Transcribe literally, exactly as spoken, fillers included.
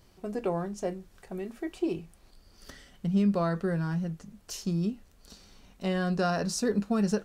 opened the door and said, "Come in for tea." And he and Barbara and I had tea. And uh, at a certain point I said,